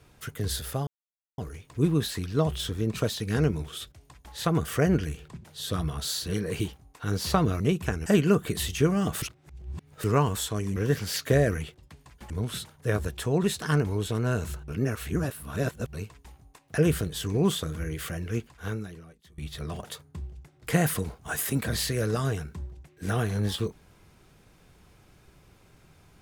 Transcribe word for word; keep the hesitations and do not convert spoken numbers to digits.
African safari, we will see lots of interesting animals. Some are friendly, some are silly, and some are unique animals. Hey look, it's a giraffe. Giraffes are a little scary. They are the tallest animals on earth. Elephants are also very friendly and they like to eat a lot. Careful, I think I see a lion. Lions look